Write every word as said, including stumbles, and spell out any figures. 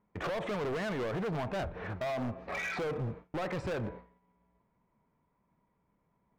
twelve string with a whammy bar, who doesn't want that? Um, so, like I said,